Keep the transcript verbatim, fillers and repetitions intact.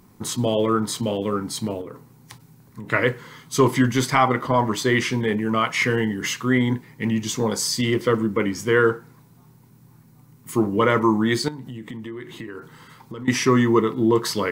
smaller and smaller and smaller. Okay, so if you're just having a conversation and you're not sharing your screen and you just want to see if everybody's there for whatever reason, you can do it here. Let me show you what it looks like.